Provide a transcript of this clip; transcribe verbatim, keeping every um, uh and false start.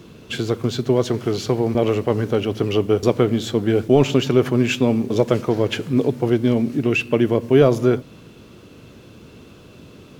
Z taką sytuacją kryzysową należy pamiętać o tym, żeby zapewnić sobie łączność telefoniczną, zatankować odpowiednią ilość paliwa pojazdy.